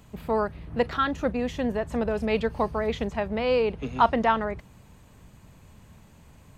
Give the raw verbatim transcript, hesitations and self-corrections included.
for the contributions that some of those major corporations have made mm-hmm. up and down our economy.